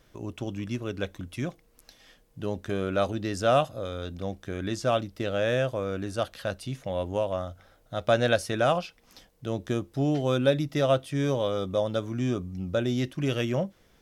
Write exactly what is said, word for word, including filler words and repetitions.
autour du livre et de la culture. Donc euh, la rue des Arts, euh, donc euh, les arts littéraires, euh, les arts créatifs, on va avoir un, un panel assez large. Donc euh, pour euh, la littérature, euh, bah, on a voulu balayer tous les rayons.